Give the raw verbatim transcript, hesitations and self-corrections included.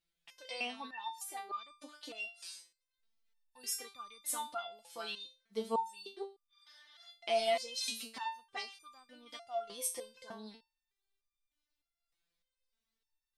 é, home office agora, porque o escritório de São Paulo foi devolvido. É, a gente ficava perto da Avenida Paulista, então